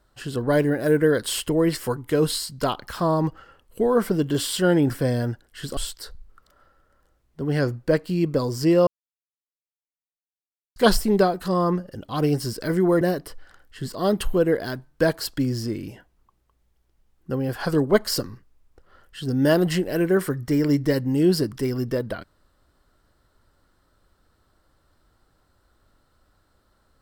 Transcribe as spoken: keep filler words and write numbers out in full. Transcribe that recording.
She's a writer and editor at stories for ghosts dot com. Horror for the discerning fan. She's host. Then we have Becky Belzile, disgusting dot com and Audiences Everywhere Net. She's on Twitter at BexBZ. Then we have Heather Wixom. She's the managing editor for Daily Dead News at daily dead dot com.